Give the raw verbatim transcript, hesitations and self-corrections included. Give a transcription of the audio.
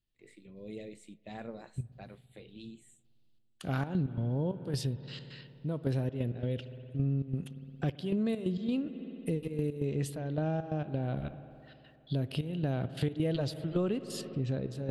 que si lo voy a visitar va a estar feliz. Ah, no, pues eh, no, pues Adrián, a ver, mm, aquí en Medellín eh, está la, la, la que, la Feria de las Flores, que esa, esa